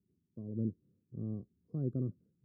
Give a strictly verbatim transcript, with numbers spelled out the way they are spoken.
talven ää, aikana